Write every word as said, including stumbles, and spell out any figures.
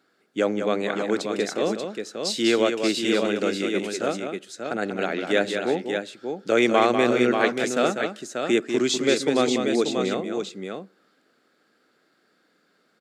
영광의 아버지께서 지혜와 계시의 영을 너희에게 주사 하나님을 알게 하시고 너희 마음의 눈을 밝히사 그의 부르심의 소망이 무엇이며